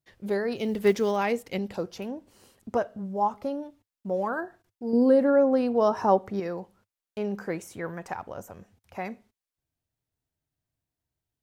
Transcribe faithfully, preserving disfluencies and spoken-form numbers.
very individualized in coaching, but walking more literally will help you increase your metabolism, okay?